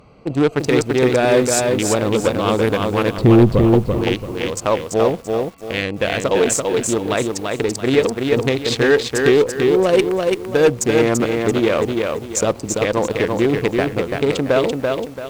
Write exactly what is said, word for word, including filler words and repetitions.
We'll do it for today's video, guys. We went a little bit longer than I wanted to, but hopefully it was helpful. And uh, as always, if you liked today's video, make sure to like like the damn video. Sub to the channel if you're new, hit that notification bell.